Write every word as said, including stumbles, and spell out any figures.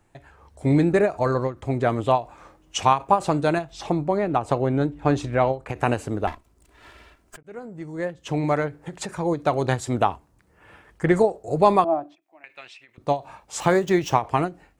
국민들의 언론을 통제하면서 좌파 선전의 선봉에 나서고 있는 현실이라고 개탄했습니다. 그들은 미국의 종말을 획책하고 있다고도 했습니다. 그리고 오바마가 집권했던 시기부터 사회주의 좌파는